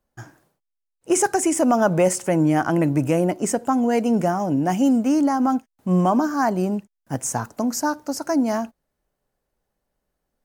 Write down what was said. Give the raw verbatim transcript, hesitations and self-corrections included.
Isa kasi sa mga best friend niya ang nagbigay ng isa pang wedding gown na hindi lamang mamahalin at saktong-sakto sa kanya,